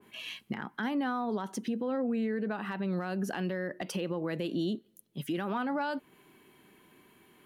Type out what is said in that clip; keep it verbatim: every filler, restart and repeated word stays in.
Now, I know lots of people are weird about having rugs under a table where they eat. If you don't want a rug,